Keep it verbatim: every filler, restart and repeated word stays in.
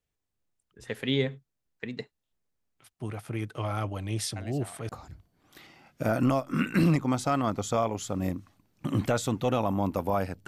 Se fríe, frite. Pure frite, oh, ah, buenísimo. Uff. No, niin kuin mä sanoin tuossa alussa, niin tässä on todella monta vaihetta